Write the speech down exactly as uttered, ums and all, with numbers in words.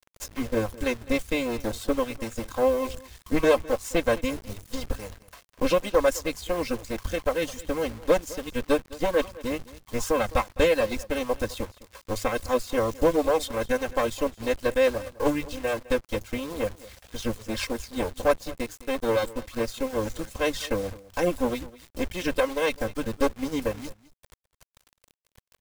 une heure pleine d'effets et de sonorités étranges, une heure pour s'évader et vibrer. Aujourd'hui, dans ma sélection, je vous ai préparé justement une bonne série de dubs bien habités, laissant la part belle à l'expérimentation. On s'arrêtera aussi un bon moment sur la dernière parution du net label Original Dub Catering. Je vous ai choisi trois titres extraits de la compilation toute fraîche Ivory. Et puis je terminerai avec un peu de dub minimaliste.